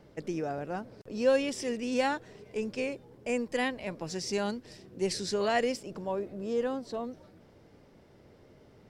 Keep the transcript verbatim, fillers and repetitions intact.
¿Verdad? Y hoy es el día en que entran en posesión de sus hogares y como vieron son